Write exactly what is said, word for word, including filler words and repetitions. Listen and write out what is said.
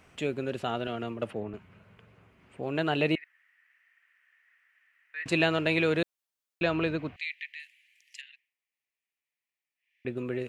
ഒളിച്ചു വെക്കുന്ന ഒരു സാധനമാണ് നമ്മുടെ ഫോണ്. ഫോണിനെ നല്ല രീതിയിൽ ഉപയോഗിച്ചില്ല എന്നുണ്ടെങ്കിൽ ഒരു നമ്മളിത് കുത്തിയിട്ടിട്ട് എടുക്കുമ്പോൾ